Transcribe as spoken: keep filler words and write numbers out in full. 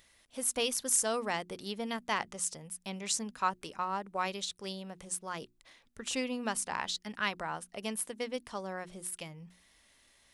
His face was so red that even at that distance, Anderson caught the odd whitish gleam of his light, protruding mustache and eyebrows against the vivid color of his skin.